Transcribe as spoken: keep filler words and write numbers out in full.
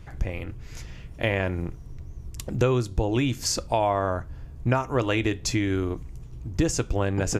pain. And those beliefs are not related to discipline necessarily.